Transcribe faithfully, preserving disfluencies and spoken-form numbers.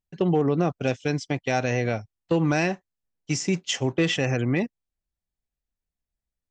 तुम बोलो ना प्रेफरेंस में क्या रहेगा, तो मैं किसी छोटे शहर में,